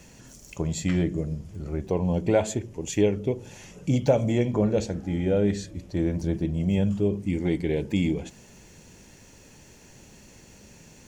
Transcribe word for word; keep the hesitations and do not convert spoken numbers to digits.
coincide con el retorno a clases, por cierto, y también con las actividades este, de entretenimiento y recreativas.